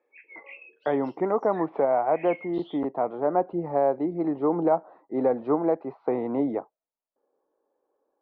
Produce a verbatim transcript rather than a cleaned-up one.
أيمكنك مساعدتي في ترجمة هذه الجملة إلى الجملة الصينية؟